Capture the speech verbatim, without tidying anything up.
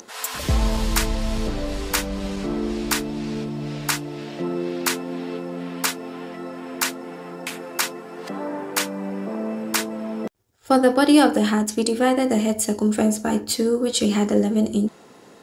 For the body of the hat, we divided the head circumference by two, which we had eleven inches.